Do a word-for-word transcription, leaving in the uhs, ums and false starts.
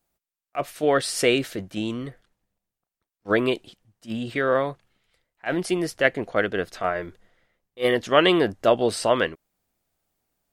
Up four, Saif Adin. Bring It D hero. Haven't seen this deck in quite a bit of time. And it's running a double summon.